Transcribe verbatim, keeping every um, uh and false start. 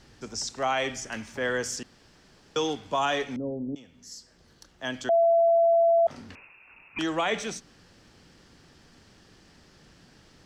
of the scribes and Pharisees will by no means enter. Be righteous